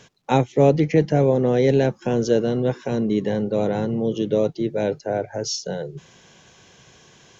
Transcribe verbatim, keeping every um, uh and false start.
افرادی که توانایی لبخند زدن و خندیدن دارند موجوداتی برتر هستند.